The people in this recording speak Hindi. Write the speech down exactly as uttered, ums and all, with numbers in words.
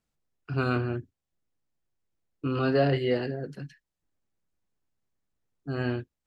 हाँ हाँ, मजा ही आ जाता था। हाँ